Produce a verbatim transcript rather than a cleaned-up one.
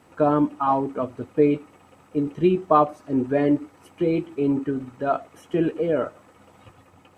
came out of the pit in three puffs and went straight into the still air.